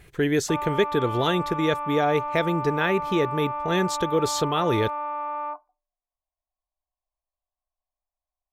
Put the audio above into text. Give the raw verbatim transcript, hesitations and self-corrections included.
previously convicted of lying to the F B I, having denied he had made plans to go to Somalia